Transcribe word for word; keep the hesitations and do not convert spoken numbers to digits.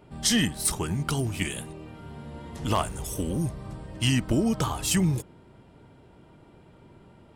志存高远，揽湖以博大胸。